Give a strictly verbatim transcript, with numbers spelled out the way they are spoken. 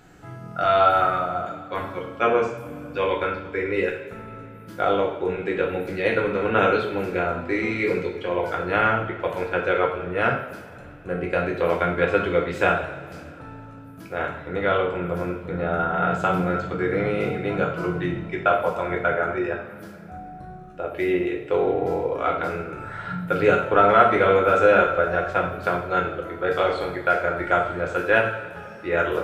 eee, konverter colokan seperti ini ya. Kalaupun tidak mau pinjahin, teman-teman harus mengganti untuk colokannya, dipotong saja kabelnya dan diganti colokan biasa juga bisa. Nah, ini kalau teman-teman punya sambungan seperti ini, ini nggak perlu di, kita potong, kita ganti ya. Tapi itu akan terlihat kurang rapi kalau kata saya, banyak sambung-sambungan. Lebih baik langsung kita ganti kabelnya saja biar